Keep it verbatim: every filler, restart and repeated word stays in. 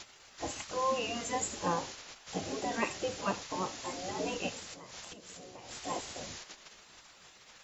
School uses a, an interactive whiteboard and learning aids like Teams and Max Classroom.